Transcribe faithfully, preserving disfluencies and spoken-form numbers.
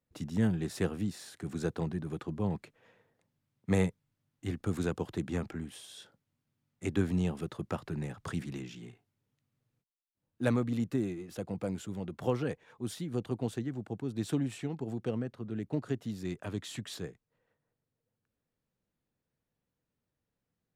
quotidien les services que vous attendez de votre banque, mais il peut vous apporter bien plus et devenir votre partenaire privilégié. La mobilité s'accompagne souvent de projets. Aussi, votre conseiller vous propose des solutions pour vous permettre de les concrétiser avec succès.